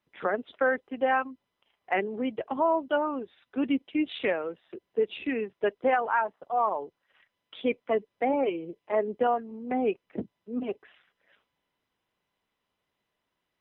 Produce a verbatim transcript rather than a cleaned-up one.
transferred to them. And with all those goody two-shows, the shoes that tell us all, keep at bay and don't make mix